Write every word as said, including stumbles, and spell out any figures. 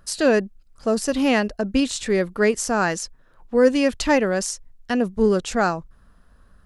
stood, close at hand, a beech tree of great size, worthy of Tityrus and of Boulatruelle.